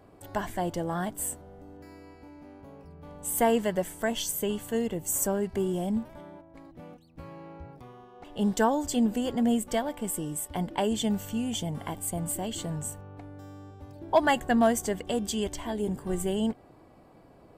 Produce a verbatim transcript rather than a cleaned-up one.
buffet delights. Savour the fresh seafood of So Bien. Indulge in Vietnamese delicacies and Asian fusion at Sensations. Or make the most of edgy Italian cuisine